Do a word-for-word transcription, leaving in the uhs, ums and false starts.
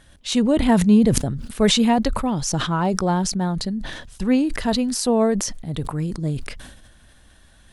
She would have need of them, for she had to cross a high glass mountain, three cutting swords, and a great lake.